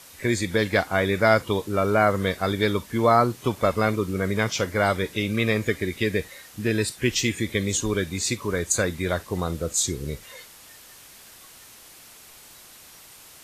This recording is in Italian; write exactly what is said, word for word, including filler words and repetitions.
La crisi belga ha elevato l'allarme a livello più alto, parlando di una minaccia grave e imminente che richiede delle specifiche misure di sicurezza e di raccomandazioni.